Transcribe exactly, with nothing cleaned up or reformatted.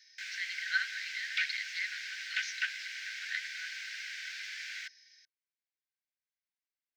Seine Grabrede hatte er selber verfasst und von einem Mann.